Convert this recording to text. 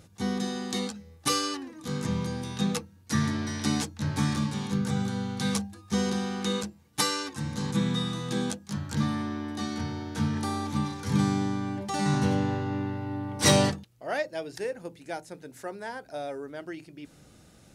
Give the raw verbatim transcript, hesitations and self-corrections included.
All right, that was it. Hope you got something from that. Uh, remember, you can be